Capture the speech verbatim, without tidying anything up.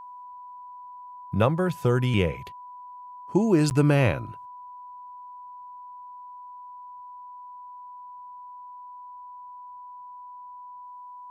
Number thirty-eight. Who is the man?